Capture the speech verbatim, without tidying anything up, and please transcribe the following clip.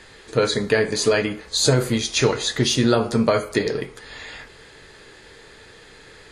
The person gave this lady Sophie's Choice because she loved them both dearly.